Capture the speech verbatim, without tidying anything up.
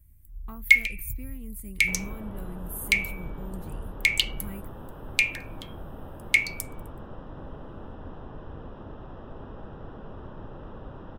After experiencing a mind-blowing sensual orgy, Mike